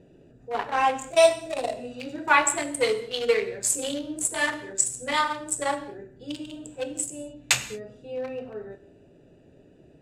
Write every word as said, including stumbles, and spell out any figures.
What? Five senses. You use your five senses. Either you're seeing stuff, you're smelling stuff, you're eating, tasting, you're hearing, or you're